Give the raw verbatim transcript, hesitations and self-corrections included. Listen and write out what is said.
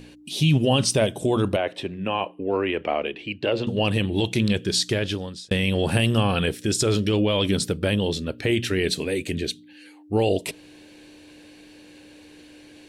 he wants that quarterback to not worry about it. He doesn't want him looking at the schedule and saying, well, hang on, if this doesn't go well against the Bengals and the Patriots, well, they can just roll.